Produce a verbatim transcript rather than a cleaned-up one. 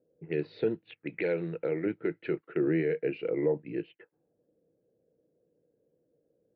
He has since begun a lucrative career as a lobbyist.